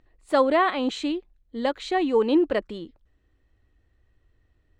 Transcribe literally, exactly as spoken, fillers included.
चौऱ्याऐंशी लक्ष योनींप्रती.